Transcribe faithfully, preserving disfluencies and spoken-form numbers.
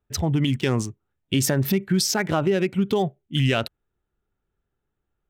en deux mille quinze. Et ça ne fait que s'aggraver avec le temps. Il y a